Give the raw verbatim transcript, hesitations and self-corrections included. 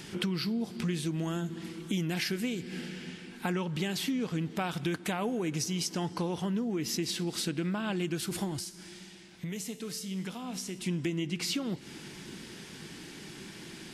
toujours plus ou moins inachevé. Alors bien sûr, une part de chaos existe encore en nous et c'est source de mal et de souffrance. Mais c'est aussi une grâce, c'est une bénédiction.